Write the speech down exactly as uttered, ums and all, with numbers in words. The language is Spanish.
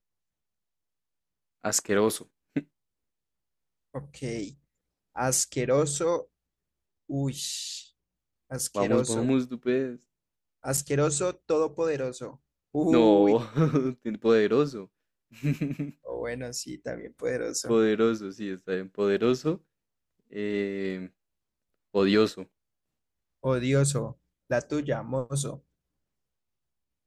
Asqueroso. Ok. Asqueroso. Uy. Vamos, Asqueroso. vamos, tú puedes. Asqueroso, todopoderoso. No, Uy. tiene poderoso. O bueno, sí, también poderoso. Poderoso, sí, está bien. Poderoso. eh, odioso. Odioso. La tuya, mozo.